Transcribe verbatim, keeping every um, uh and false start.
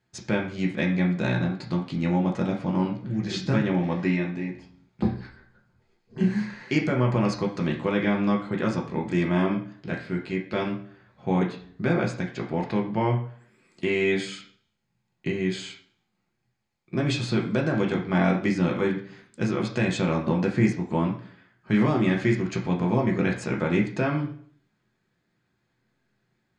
spam hív engem, de nem tudom, kinyomom a telefonon, Úristen. És benyomom a dé en dét. Éppen már panaszkodtam egy kollégámnak, hogy az a problémám legfőképpen, hogy bevesznek csoportokba, és, és nem is az, hogy benne vagyok már bizony, vagy ez most teljesen random, de Facebookon, hogy valamilyen Facebook csoportban valamikor egyszer beléptem,